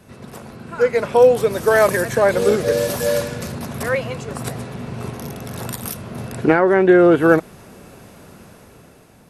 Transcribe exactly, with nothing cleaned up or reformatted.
Digging holes in the ground here, trying to move it. Very interesting. So now what we're going to do is we're going to